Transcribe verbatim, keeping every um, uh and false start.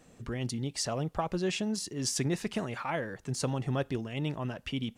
brand's unique selling propositions is significantly higher than someone who might be landing on that P D